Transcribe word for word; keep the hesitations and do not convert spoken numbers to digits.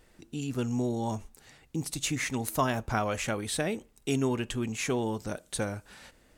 even more institutional firepower, shall we say, in order to ensure that uh,